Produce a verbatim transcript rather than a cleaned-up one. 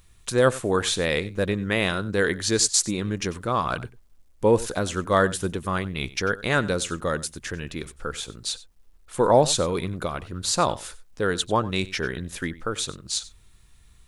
therefore say that in man there exists the image of God, both as regards the divine nature and as regards the Trinity of persons. For also in God himself there is one nature in three persons.